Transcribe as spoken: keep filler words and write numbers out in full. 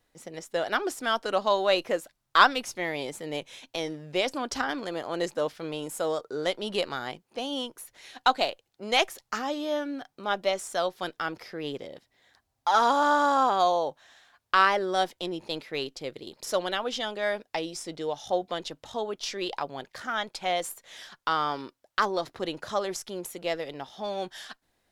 And it's still, and I'm gonna smile through the whole way because I'm experiencing it, and there's no time limit on this though for me. So let me get mine. Thanks. Okay, next, I am my best self when I'm creative. Oh, I love anything creativity. So when I was younger, I used to do a whole bunch of poetry. I won contests. Um, I love putting color schemes together in the home.